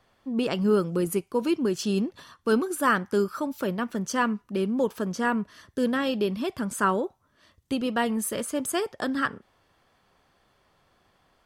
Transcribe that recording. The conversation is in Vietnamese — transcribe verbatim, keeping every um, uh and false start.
bị ảnh hưởng bởi dịch cô vít mười chín với mức giảm từ không phẩy năm phần trăm đến một phần trăm từ nay đến hết tháng sáu. tê pê Bank sẽ xem xét ân hạn